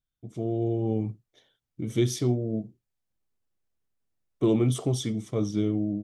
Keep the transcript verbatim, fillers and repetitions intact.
Vou ver se eu pelo menos consigo fazer o,